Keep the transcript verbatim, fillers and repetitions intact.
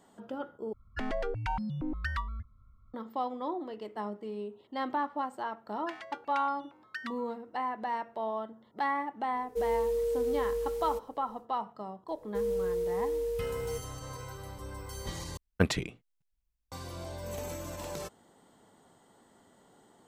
dot u nó phong nó mấy cái tàu thì nam ba khoa sạp có bong mùa ba ba pon ba ba ba sống nhà hấp bò hấp bò hấp bò có cục năng màn đá twenty